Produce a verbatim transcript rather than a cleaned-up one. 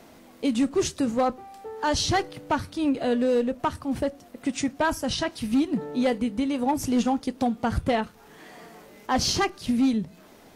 Et du coup, je te vois à chaque parking, euh, le, le parc en fait que tu passes, à chaque ville, il y a des délivrances, les gens qui tombent par terre. À chaque ville.